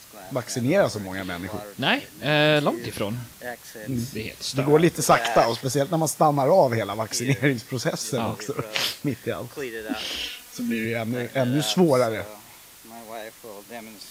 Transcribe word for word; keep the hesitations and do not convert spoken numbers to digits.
vaccinera så många människor. Nej, eh, långt ifrån. Mm. Det är helt stört. Det går lite sakta, och speciellt när man stannar av hela vaccineringsprocessen ja. också, mitt i allt. Så blir det ännu, ännu svårare.